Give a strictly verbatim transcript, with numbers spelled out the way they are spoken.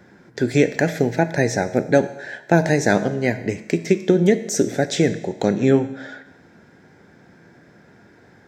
Thực hiện các phương pháp thai giáo vận động và thai giáo âm nhạc để kích thích tốt nhất sự phát triển của con yêu.